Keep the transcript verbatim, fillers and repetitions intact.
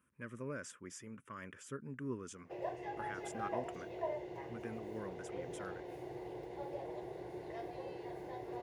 Nevertheless, we seem to find certain dualism, perhaps not ultimate, within the world as we observe it.